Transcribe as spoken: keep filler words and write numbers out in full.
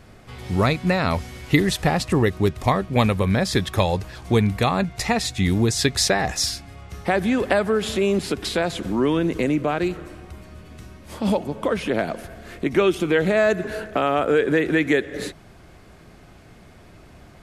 Right now, here's Pastor Rick with part one of a message called When God Tests You with Success. Have you ever seen success ruin anybody? Oh, of course you have. It goes to their head. Uh, they, they get